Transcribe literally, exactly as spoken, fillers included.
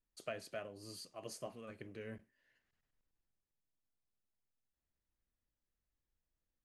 space battles. There's other stuff that they can do.